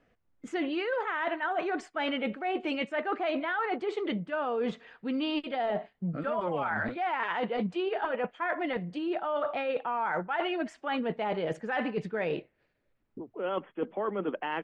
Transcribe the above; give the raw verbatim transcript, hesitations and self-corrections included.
So you had, and I'll let you explain it, a great thing. It's like, okay, now in addition to Doge, we need a D O R. Yeah, a, a D O, Department of D O A R. Why don't you explain what that is? Because I think it's great. Well, it's Department of